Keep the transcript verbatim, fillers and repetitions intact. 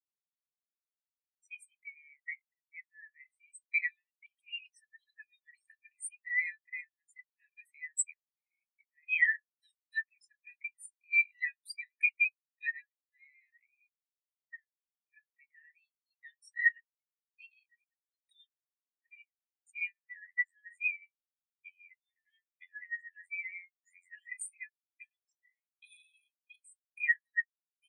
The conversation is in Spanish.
Sí, sí, te, te, te entiendo lo que decís. Mira, vos decís que eso no es lo que me parece, porque sí me veo, creo, haciendo una residencia. En realidad, no, no es por seguro que es eh, la opción que tengo para poder eh, prosperar y, y no ser eh, de los porque si bien muchas veces se recibe, eh, o no muchas veces se recibe, sí se recibe muchos, y, y quedando en